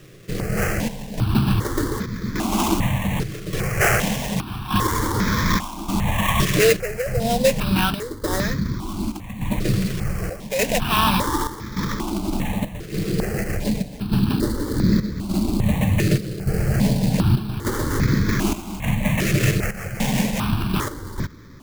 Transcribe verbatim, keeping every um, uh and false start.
Thì tôi không biết thằng nào đi trời á. Kiểu cho tha.